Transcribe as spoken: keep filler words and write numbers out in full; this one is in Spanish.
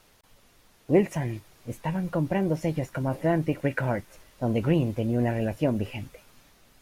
Wilson estaban comprando sellos como Atlantic Records, donde Green tenía una relación vigente.